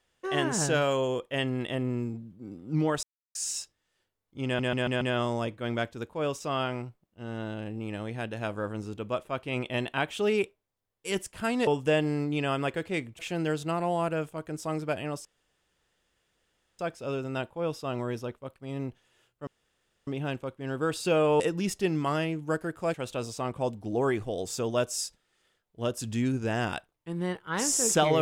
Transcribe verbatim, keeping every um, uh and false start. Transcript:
Yeah. And so, and and more, you know, no, no, no, no, like going back to the Coil song, uh, you know, we had to have references to butt fucking. And actually, it's kind of, then, you know, I'm like, okay, there's not a lot of fucking songs about anal sex other than that Coil song where he's like, fuck me in from behind, fuck me in reverse. So at least in my record collection, Trust has a song called Glory Hole. So let's, let's do that. And then I'm so Celebrate